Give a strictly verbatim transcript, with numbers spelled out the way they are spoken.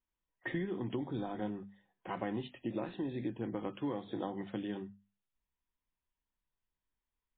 Kühl und dunkel lagern, dabei nicht die gleichmäßige Temperatur aus den Augen verlieren.